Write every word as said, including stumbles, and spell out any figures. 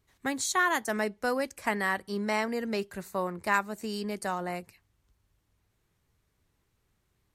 Mae'n siarad am ei bywyd cynnar i mewn i'r meicroffon gafodd hi i Nadolig.